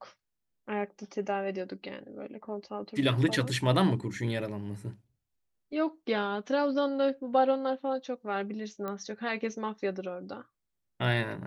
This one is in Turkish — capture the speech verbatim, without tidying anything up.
Ayakta tedavi ediyorduk yani böyle koltuğa oturtup Silahlı falan. çatışmadan mı kurşun yaralanması? Yok ya. Trabzon'da bu baronlar falan çok var. Bilirsin az çok. Herkes mafyadır orada. Aynen